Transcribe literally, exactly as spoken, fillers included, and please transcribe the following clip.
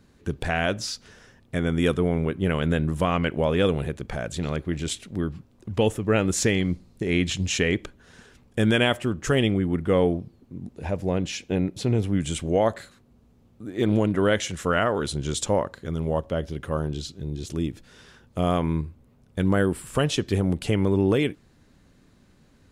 the pads, and then the other one would, you know, and then vomit while the other one hit the pads. You know, like we just we're both around the same age and shape. And then after training, we would go have lunch, and sometimes we would just walk in one direction for hours and just talk, and then walk back to the car and just and just leave. Um, and my friendship to him came a little late.